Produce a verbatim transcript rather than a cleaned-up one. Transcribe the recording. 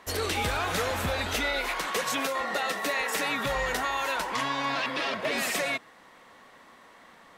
for the king, what you know about that? Say you going harder. Mm, they say